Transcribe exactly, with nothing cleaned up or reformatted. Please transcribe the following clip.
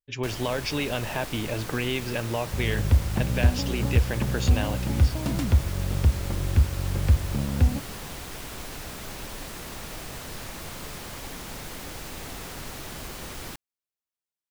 which was largely unhappy as Graves and Locklear had vastly different personalities.